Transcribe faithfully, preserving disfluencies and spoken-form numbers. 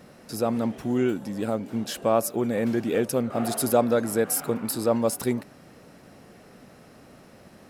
Zusammen am Pool, die, die hatten Spaß ohne Ende. Die Eltern haben sich zusammen da gesetzt, konnten zusammen was trinken.